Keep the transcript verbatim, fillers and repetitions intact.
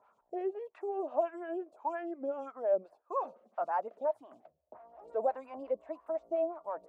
eighty to one hundred twenty milligrams of added caffeine. So whether you need a treat first thing or